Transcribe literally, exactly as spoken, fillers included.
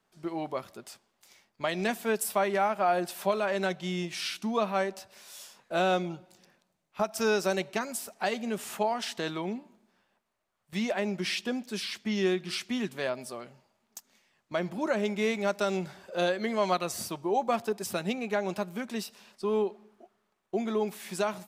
beobachtet. Mein Neffe, zwei Jahre alt, voller Energie, Sturheit, ähm, hatte seine ganz eigene Vorstellung, wie ein bestimmtes Spiel gespielt werden soll. Mein Bruder hingegen hat dann äh, irgendwann mal das so beobachtet, ist dann hingegangen und hat wirklich so ungelogen gesagt,